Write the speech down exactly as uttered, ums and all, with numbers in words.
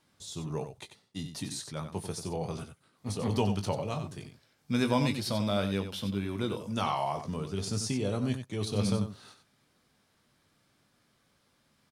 rock i Tyskland på festivaler. Och, så, och de betalar allting. Men det var mycket sådana jobb som du gjorde då? Ja, allt möjligt. Recensera mycket och så. Mm. Sen,